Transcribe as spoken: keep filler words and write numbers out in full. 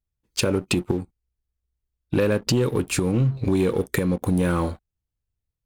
calo tipo lela tye ocung wiye okemo kunyao.